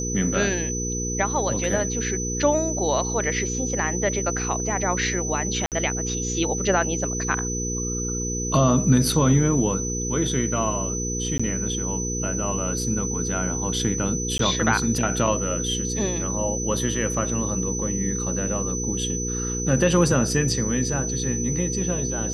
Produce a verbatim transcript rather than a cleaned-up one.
明白。嗯，然后我觉得 OK。就是中国或者是新西兰的这个考驾照是完全的两个体系，我不知道你怎么看？呃，没错，因为我我也涉及到去年的时候来到了新的国家，然后涉及到需要是吧？更新驾照的事情，然嗯。后我其实也发生了很多关于考驾照的故事。呃，但是我想先请问一下，就是您可以介绍一下